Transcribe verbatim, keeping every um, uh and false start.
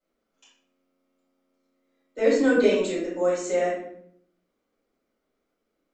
"There's no danger," the boy said.